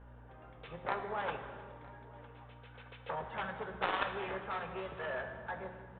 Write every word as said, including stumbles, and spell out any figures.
It's that way. So I'm turning to the side here, trying to get the, I guess,